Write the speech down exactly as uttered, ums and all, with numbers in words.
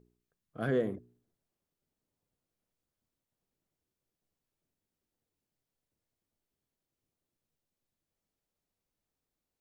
Más bien.